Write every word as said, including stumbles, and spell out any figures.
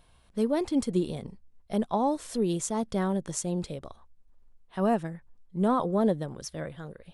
They went into the inn, and all three sat down at the same table. However, not one of them was very hungry.